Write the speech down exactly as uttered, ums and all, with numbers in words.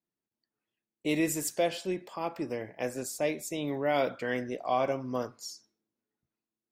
It is especially popular as a sightseeing route during the autumn months.